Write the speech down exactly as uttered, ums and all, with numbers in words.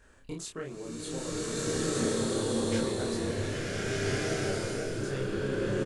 In spring, when the swallow tree has